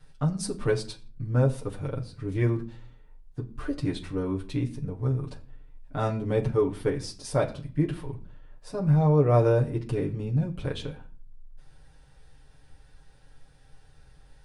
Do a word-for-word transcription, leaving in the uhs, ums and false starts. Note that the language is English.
unsuppressed mirth of hers revealed the prettiest row of teeth in the world, and made the whole face decidedly beautiful. Somehow or other it gave me no pleasure.